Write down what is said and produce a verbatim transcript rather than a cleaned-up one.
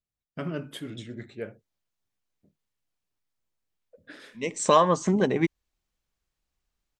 Hemen türcülük ya. İnek sağmasın da ne bileyim.